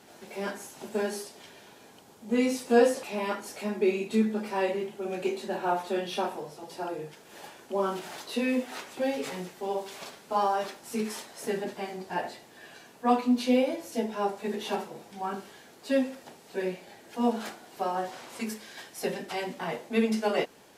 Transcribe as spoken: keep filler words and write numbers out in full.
accounts. The first, these first accounts can be duplicated when we get to the half-turn shuffles, I'll tell you. One, two, three, and four, five, six, seven, and eight. Rocking chair, step half pivot shuffle. One, two, three, four, five, six, seven, and eight. Moving to the left.